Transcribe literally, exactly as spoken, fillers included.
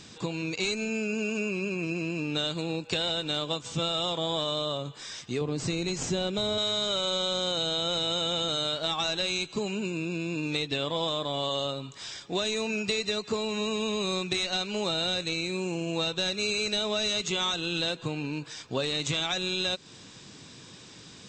إنه كان غفارا يرسل السماء عليكم مدرارا ويمددكم بأموال وبنين ويجعل لكم ويجعل لكم